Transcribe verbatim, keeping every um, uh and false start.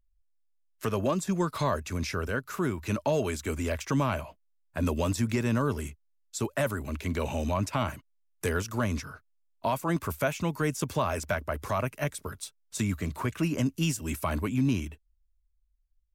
For the ones who work hard to ensure their crew can always go the extra mile, and the ones who get in early so everyone can go home on time, there's Grainger, offering professional-grade supplies backed by product experts so you can quickly and easily find what you need.